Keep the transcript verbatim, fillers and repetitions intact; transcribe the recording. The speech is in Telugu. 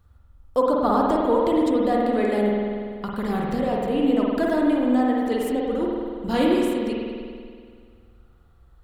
ఒక పాత కోటను చూడ్డానికి వెళ్ళాను. అక్కడ అర్ధరాత్రి నేనొక్కదాన్నే ఉన్నానని తెలిసినప్పుడు భయమేసింది.